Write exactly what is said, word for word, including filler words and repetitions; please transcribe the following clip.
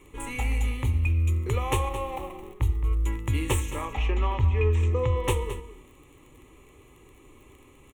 Lord, destruction of your soul.